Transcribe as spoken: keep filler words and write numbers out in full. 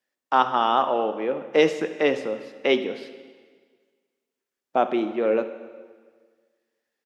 Ajá, obvio. Es esos, ellos. Papi, yo lo...